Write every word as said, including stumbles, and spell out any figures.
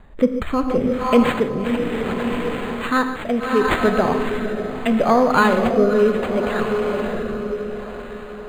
The talking instantly ceased. Hats and capes were doffed, and all eyes were raised to the count.